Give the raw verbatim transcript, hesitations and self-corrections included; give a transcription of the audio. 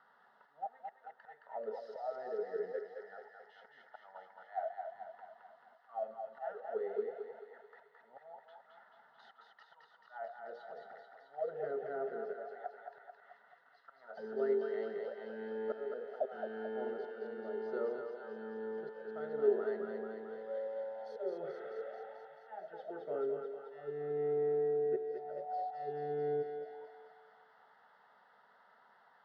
On the side of your index finger, kind of like that. Um, that way, you won't back this way. What would have happened is a slight angle, rather than flat on the screen like so, just a tiny little angle. So, yeah, just for fun.